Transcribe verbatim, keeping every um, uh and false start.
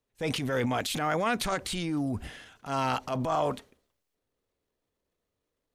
Thank you very much. Now, I want to talk to you uh, about